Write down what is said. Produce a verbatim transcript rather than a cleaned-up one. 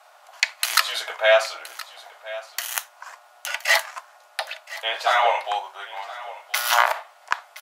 Let's use a capacitor. Let's use a capacitor. I don't want to blow the big one.